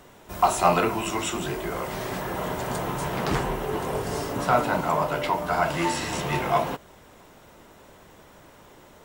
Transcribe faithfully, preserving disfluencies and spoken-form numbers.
Aslanları huzursuz ediyor. Zaten havada çok daha leziz bir av.